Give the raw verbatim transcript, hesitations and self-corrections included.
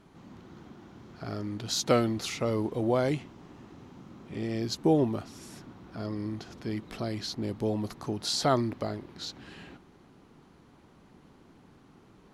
And a stone's throw away is Bournemouth, and the place near Bournemouth called Sandbanks.